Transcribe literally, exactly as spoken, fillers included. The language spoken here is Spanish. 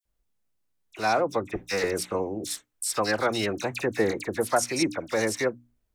Claro, porque, eh, son son herramientas que te que te facilitan, pues, de cier